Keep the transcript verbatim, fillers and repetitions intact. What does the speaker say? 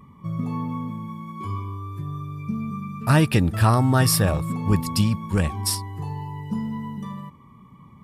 I can calm myself with deep breaths.